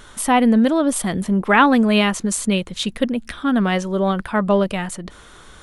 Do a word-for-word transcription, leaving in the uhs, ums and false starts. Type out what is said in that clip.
sighed in the middle of a sentence and growlingly asked Miss Snaith if she couldn't economize a little on carbolic acid.